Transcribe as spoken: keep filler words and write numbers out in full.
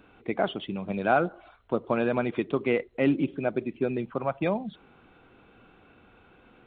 este caso, sino en general, pues pone de manifiesto que él hizo una petición de información.